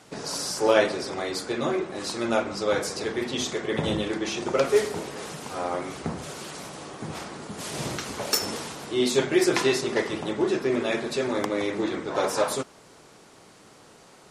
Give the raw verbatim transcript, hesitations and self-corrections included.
Слайде за моей спиной. Семинар называется «Терапевтическое применение любящей доброты». И сюрпризов здесь никаких не будет. Именно эту тему мы и будем пытаться обсудить.